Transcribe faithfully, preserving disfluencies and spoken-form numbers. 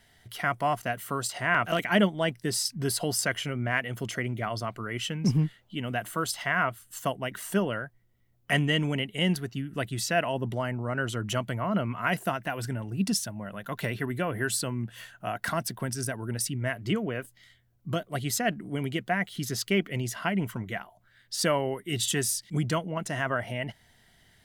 cap off that first half. Like, I don't like this this whole section of Matt infiltrating Gal's operations. Mm-hmm. You know, that first half felt like filler. And then when it ends with you, like you said, all the blind runners are jumping on him, I thought that was going to lead to somewhere. Like, okay, here we go. Here's some uh, consequences that we're going to see Matt deal with. But like you said, when we get back, he's escaped and he's hiding from Gal. So it's just, we don't want to have our hand